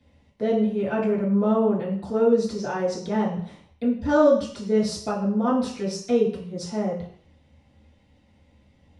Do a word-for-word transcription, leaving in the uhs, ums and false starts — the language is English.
Then he uttered a moan and closed his eyes again, impelled to this by the monstrous ache in his head.